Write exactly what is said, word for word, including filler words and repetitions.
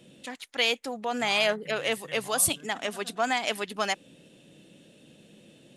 Short preto, boné, eu, eu, eu, vou eu vou assim, não, eu vou de boné, eu vou de boné